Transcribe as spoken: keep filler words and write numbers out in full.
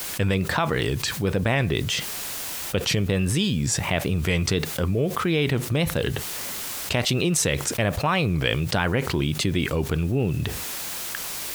and then cover it with a bandage. But chimpanzees have invented a more creative method, catching insects and applying them directly to the open wound.